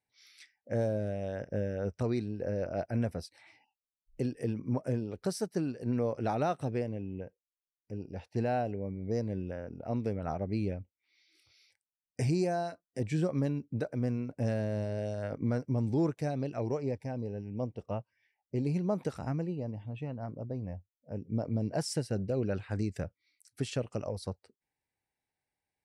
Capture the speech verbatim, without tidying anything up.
طويل النفس. القصة إنه العلاقة بين الاحتلال وبين الأنظمة العربية هي جزء من من منظور كامل أو رؤية كاملة للمنطقة، اللي هي المنطقة عمليا احنا شيئا أبينا من أسس الدولة الحديثة في الشرق الأوسط